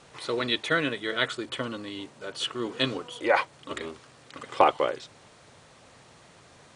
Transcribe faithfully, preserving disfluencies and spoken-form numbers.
So when you're turning it, you're actually turning the that screw inwards? Yeah. Okay. Mm-hmm. Okay. Clockwise.